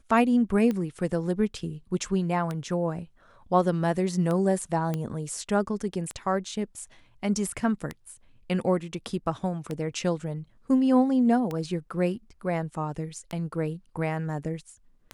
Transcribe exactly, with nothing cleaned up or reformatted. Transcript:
fighting bravely for the liberty which we now enjoy, while the mothers no less valiantly struggled against hardships and discomforts in order to keep a home for their children, whom you only know as your great-grandfathers and great-grandmothers.